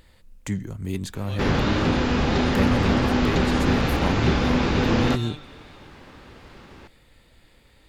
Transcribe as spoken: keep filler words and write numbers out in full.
dyr, mennesker og have dannet en forbindelse til en fremmed mulighed.